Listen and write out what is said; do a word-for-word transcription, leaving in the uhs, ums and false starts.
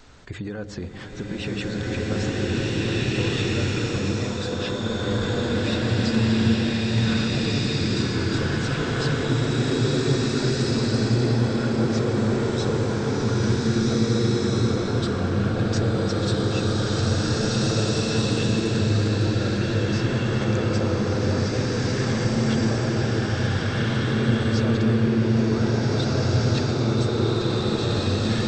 Федерации, запрещающих заключать